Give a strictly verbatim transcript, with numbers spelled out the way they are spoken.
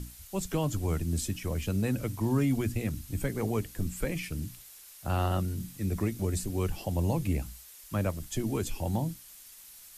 what's God's word in this situation, and then agree with him. In fact, the word confession, um, in the Greek word, is the word homologia, made up of two words, homo,